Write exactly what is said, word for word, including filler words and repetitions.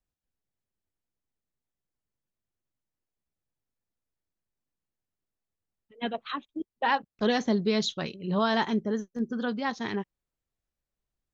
انا بتحسس بقى بطريقه سلبيه شويه، اللي هو لا انت لازم تضرب دي عشان انا.